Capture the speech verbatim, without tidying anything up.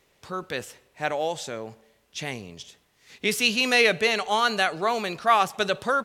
purpose had also changed. You see, he may have been on that Roman cross, but the purpose